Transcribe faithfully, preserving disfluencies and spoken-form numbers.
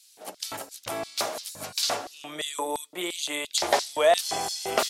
Meu objetivo é